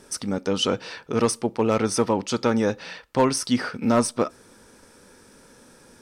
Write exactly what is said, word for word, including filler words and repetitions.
eterze rozpopularyzował czytanie polskich nazw